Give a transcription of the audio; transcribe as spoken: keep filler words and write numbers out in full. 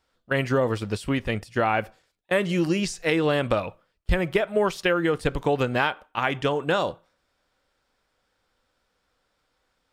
Range Rovers are the sweet thing to drive. And you lease a Lambo. Can it get more stereotypical than that? I don't know.